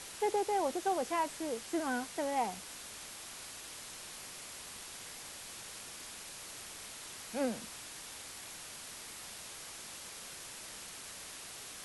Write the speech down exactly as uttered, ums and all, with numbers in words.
对对对，我就说我下次是吗？对不对？嗯。